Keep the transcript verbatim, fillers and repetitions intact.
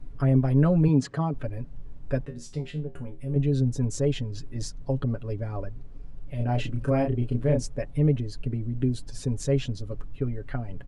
I am by no means confident that the distinction between images and sensations is ultimately valid, and I should be glad to be convinced that images can be reduced to sensations of a peculiar kind.